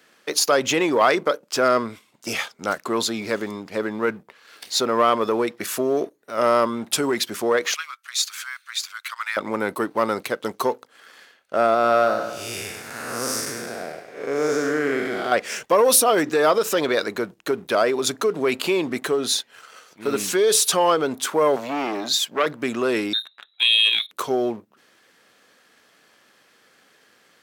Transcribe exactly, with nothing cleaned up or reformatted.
At stage anyway, but um, yeah, no, Grillsy having having rid Cinerama the week before, um, two weeks before actually, with Press the Fur, Press the Fur coming out and winning a Group One and Captain Cook. Uh, but also the other thing about the good good day, it was a good weekend because for mm. the first time in twelve years, rugby league called